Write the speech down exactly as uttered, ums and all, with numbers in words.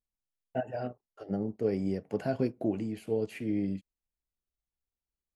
大家可能对，也不太会鼓励说去